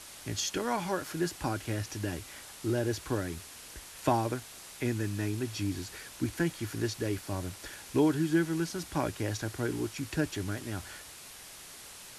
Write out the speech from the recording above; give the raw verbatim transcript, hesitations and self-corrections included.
and stir our heart for this podcast today. Let us pray. Father, in the name of Jesus, we thank you for this day, Father. Lord, who's ever listens to this podcast, I pray, Lord, you touch him right now.